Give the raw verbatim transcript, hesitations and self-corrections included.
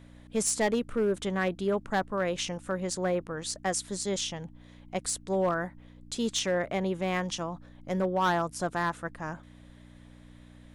His study proved an ideal preparation for his labors as physician, explorer, teacher, and evangel in the wilds of Africa.